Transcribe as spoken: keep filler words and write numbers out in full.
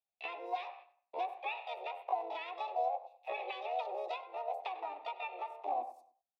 Havia després es va escombrar de dir formant una lliga de buscar-morta per dos plus.